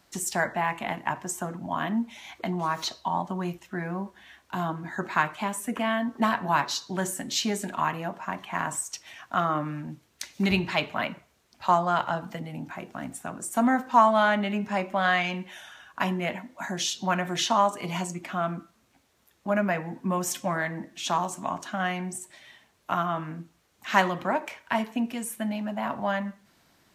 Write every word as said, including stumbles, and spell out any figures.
to start back at episode one and watch all the way through um, her podcasts again. Not watch, listen. She has an audio podcast, um, Knitting Pipeline. Paula of the Knitting Pipeline. So it was Summer of Paula, Knitting Pipeline. I knit her one of her shawls. It has become one of my most worn shawls of all times. Um, Hyla Brooke, I think is the name of that one.